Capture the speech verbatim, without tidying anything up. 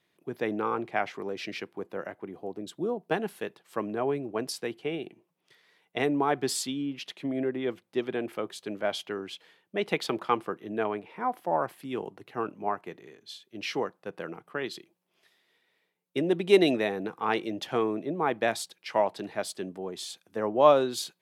with a non-cash relationship with their equity holdings will benefit from knowing whence they came. And my besieged community of dividend-focused investors may take some comfort in knowing how far afield the current market is. In short, that they're not crazy. In the beginning, then, I intone in my best Charlton Heston voice, there was